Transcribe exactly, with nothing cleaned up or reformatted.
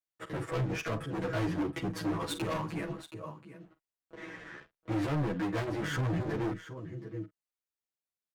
der vollgestopften Reisenotizen aus Georgien. Die Sonne begann sich schon hinter dem, schon hinter dem